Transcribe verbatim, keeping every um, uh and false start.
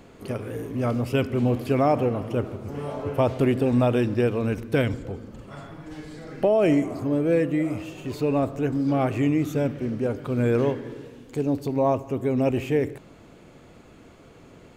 Mi hanno sempre emozionato e mi hanno sempre fatto ritornare indietro nel tempo. Poi, come vedi, ci sono altre immagini, sempre in bianco e nero, che non sono altro che una ricerca.